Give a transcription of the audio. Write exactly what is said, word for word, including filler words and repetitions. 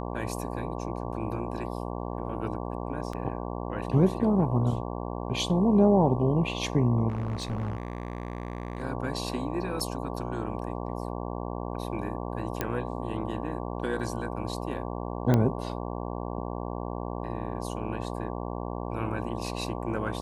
Ya işte kanka çünkü bundan direkt agalık bitmez ya. Başka bir Evet şey yani hani vardır. işte ama ne vardı onu hiç bilmiyorum mesela. Ya ben şeyleri az çok hatırlıyorum tek tek. Şimdi Ali Kemal yengeyle Doyarız ile tanıştı ya. Evet. Ee, sonra işte normalde ilişki şeklinde başladı.